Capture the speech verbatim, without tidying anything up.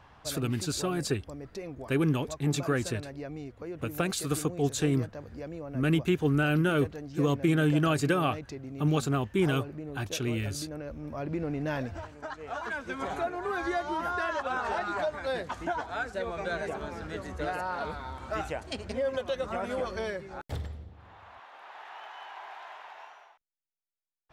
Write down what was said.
for them in society. They were not integrated. But thanks to the football team, many people now know who Albino United are and what an albino actually is.